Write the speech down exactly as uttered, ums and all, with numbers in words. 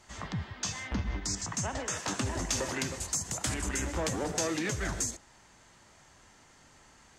Det blir, det blir för att vara living.